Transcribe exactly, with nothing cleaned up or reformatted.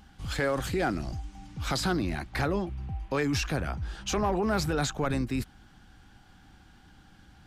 georgiano, hassania, caló o euskara. Son algunas de las cuarenta y